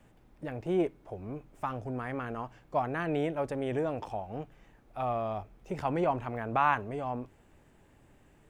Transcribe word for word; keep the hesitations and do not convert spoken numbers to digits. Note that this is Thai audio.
อย่างที่ผมฟังคุณไม้มาเนาะก่อนหน้านี้เราจะมีเรื่องของเอ่อที่เขาไม่ยอมทำงานบ้านไม่ยอม